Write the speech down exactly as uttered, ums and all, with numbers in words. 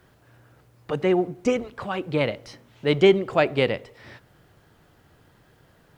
But they didn't quite get it. They didn't quite get it.